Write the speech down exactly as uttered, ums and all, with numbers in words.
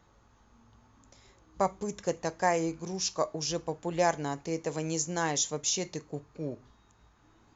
попытка такая игрушка уже популярна а ты этого не знаешь вообще ты ку ку